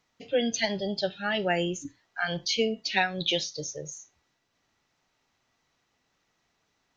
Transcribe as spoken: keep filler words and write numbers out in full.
Superintendent of Highways, and two town justices.